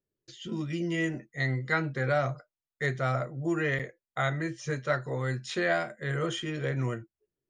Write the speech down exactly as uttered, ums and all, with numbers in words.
Zuginen enkantera eta gure ametsetako etxea erosi genuen.